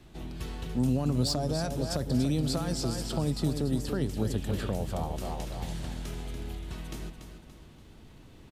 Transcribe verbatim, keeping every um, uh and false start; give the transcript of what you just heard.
One beside that looks like the medium size is twenty-two thirty-three with a control valve.